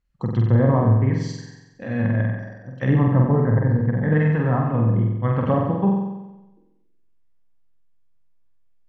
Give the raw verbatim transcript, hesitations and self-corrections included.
كنت مطيره على الفيس. آه تقريبا كان برجر حاجه زي كده. ايه ده، انت اللي عامله ولا ايه؟ وانت بتعرف تطبخ؟